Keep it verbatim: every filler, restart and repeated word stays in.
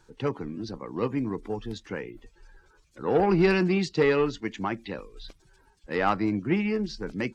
the tokens of a roving reporter's trade. They're all here in these tales which Mike tells. They are the ingredients that make